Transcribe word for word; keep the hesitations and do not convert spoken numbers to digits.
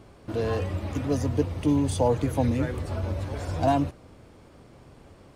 Uh, it was a bit too salty for me, and I'm